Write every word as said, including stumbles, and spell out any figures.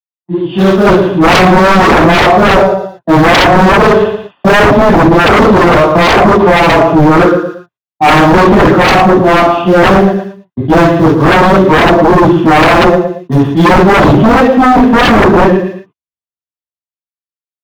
Siempre la mano, la mano, forces and those that are focused on here are looking across the top shed against the brilliant bright blue sky. It's beautiful. You can't see in front of it.